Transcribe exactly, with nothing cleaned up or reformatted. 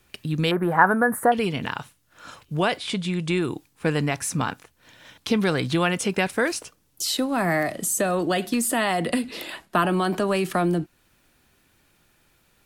You maybe haven't been studying enough. What should you do for the next month? Kimberly, do you want to take that first? Sure. So like you said, about a month away from the